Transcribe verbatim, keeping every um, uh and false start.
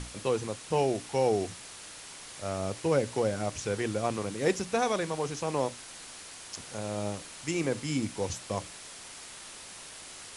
toisena Toukou, ää, Toekoe F C, Ville Annonen. Ja itse asiassa tähän väliin mä voisin sanoa ää, viime viikosta,